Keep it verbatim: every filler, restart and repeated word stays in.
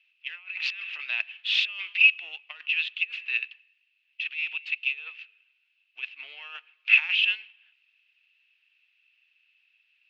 You're not exempt from that. Some people are just gifted to be able to give with more passion,